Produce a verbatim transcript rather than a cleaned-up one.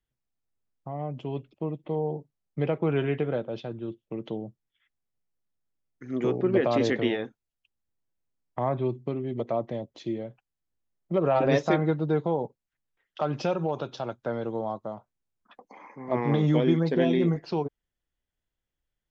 हाँ जोधपुर तो मेरा कोई रिलेटिव रहता है शायद जोधपुर, तो तो जोधपुर भी बता अच्छी रहे थे सिटी वो। है। हाँ जोधपुर भी बताते हैं अच्छी है। मतलब वैसे राजस्थान के तो देखो, कल्चर बहुत अच्छा लगता है मेरे को वहाँ का। अपने हाँ यूपी में क्या है कि कल्चरली। मिक्स हो